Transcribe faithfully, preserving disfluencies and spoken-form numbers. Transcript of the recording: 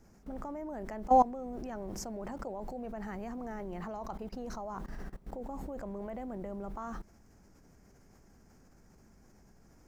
มันก็ไม่เหมือนกันเพราะว่ามึงอย่างสมมติถ้าเกิดว่ากูมีปัญหาที่ทำงานอย่างเงี้ยทะเลาะกับพี่ๆเขาอะกูก็คุยกับมึงไม่ได้เหมือนเดิมแล้วป่ะ